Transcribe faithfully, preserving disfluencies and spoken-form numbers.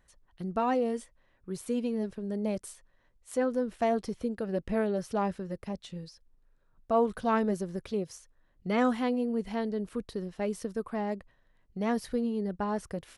and buyers, receiving them from the nets, seldom failed to think of the perilous life of the catchers. Bold climbers of the cliffs, now hanging with hand and foot to the face of the crag, now swinging in a basket